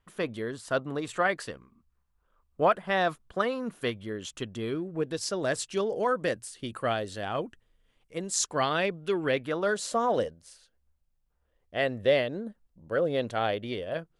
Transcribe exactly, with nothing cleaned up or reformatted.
figures suddenly strikes him. "What have plane figures to do with the celestial orbits?" he cries out. "Inscribe the regular solids." And then, brilliant idea,